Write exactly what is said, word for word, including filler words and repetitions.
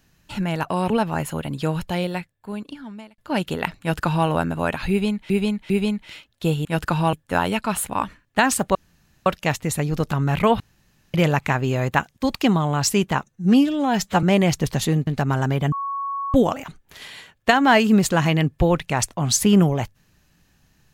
meillä on tulevaisuuden johtajille kuin ihan meille kaikille, jotka haluamme voida hyvin, hyvin, hyvin kehittyä, jotka haluttua ja kasvaa. Tässä podcastissa jututamme rohkeita edelläkävijöitä tutkimalla sitä, millaista menestystä syntymällä meidän puolia. Tämä ihmisläheinen podcast on sinulle